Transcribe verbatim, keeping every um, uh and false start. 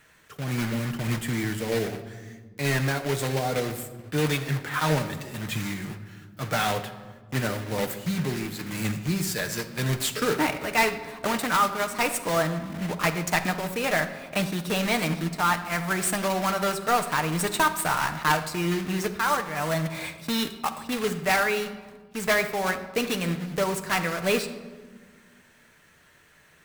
twenty-one, twenty-two years old. And that was a lot of building empowerment into you about, you know, well, if he believes in me and he says it, then it's true. Right. Like I, I went to an all-girls high school and I did technical theater, and he came in and he taught every single one of those girls how to use a chop saw and how to use a power drill, and he he was very, he's very forward thinking in those kind of relations.